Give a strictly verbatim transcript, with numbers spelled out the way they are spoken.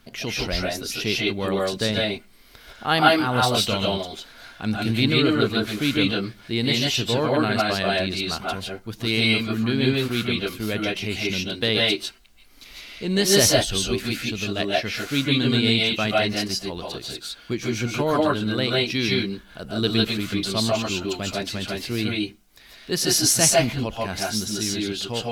actual trends that shape the world today. I'm, I'm Alistair Donald. I'm the I'm convener of Living Freedom, Freedom, the initiative organised by Ideas Matter, with the aim of renewing freedom through education and debate. In this, in this episode, we feature the lecture Freedom in the Age of Identity Politics, which was recorded in late June at the Living Freedom Summer School twenty twenty-three. This is the second podcast in the series of talks